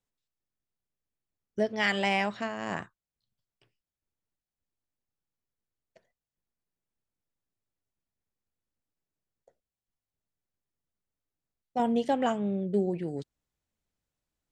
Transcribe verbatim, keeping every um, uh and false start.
เลิกงานแล้วค่ะตอนนี้กำลังดูอยู่